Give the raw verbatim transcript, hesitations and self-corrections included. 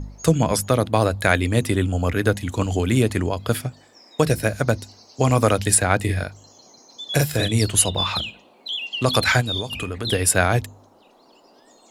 ثم أصدرت بعض التعليمات للممرضة الكونغولية الواقفة وتثاءبت ونظرت لساعتها. الثانية صباحاً. لقد حان الوقت لبضع ساعات